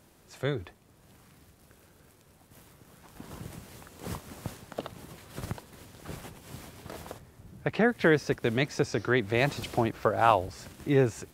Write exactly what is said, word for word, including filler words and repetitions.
It's food. A characteristic that makes this a great vantage point for owls is